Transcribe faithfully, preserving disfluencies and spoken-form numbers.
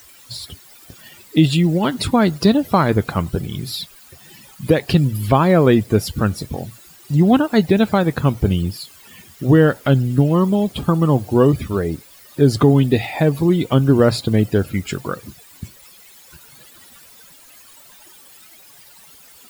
is you want to identify the companies that can violate this principle. You want to identify the companies where a normal terminal growth rate is going to heavily underestimate their future growth.